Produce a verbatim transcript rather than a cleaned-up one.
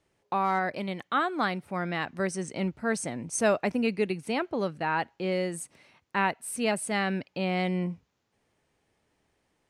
are in an online format versus in person. So I think a good example of that is at C S M in